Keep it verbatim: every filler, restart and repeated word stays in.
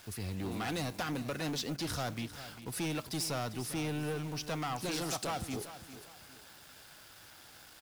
وفيها اليوم معناها تعمل برنامج انتخابي وفيه الاقتصاد وفيه المجتمع وفيه الثقافي